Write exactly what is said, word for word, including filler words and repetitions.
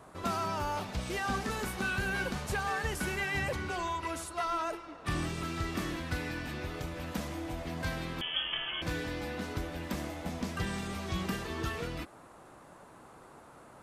Yalnızlığın çaresini bulmuşlar.